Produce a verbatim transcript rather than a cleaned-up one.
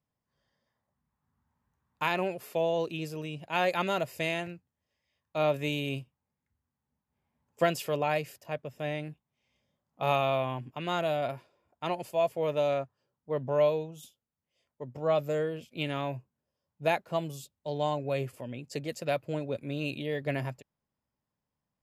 I don't fall easily. I, I'm not a fan of the friends for life type of thing. Um, I'm not a, I don't fall for the, we're bros, we're brothers, you know, that comes a long way for me. To get to that point with me, you're going to have to